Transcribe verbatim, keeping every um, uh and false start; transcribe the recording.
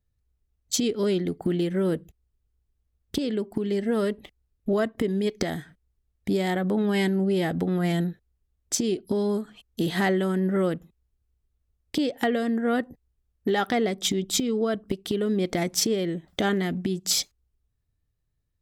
ci o i Lukuli road. Ki i Lukuli road, wot pi mita pyera bungwen wiya bungwen ci o i Halon road. Ki i Halon road, loke lacuc ci wot pi kilomita acel ton abic.